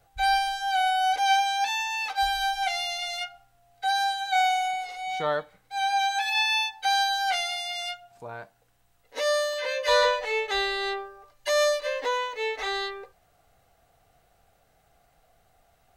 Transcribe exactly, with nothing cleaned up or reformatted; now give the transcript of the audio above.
Sharp, flat,